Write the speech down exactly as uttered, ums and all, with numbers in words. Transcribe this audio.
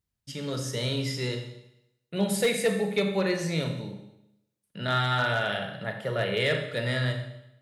inocência. Não sei se é porque, por exemplo, na, naquela época, né, né,